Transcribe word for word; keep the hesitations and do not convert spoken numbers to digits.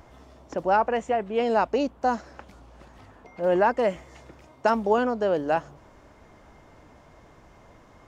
se puede apreciar bien la pista. De verdad que están buenos de verdad.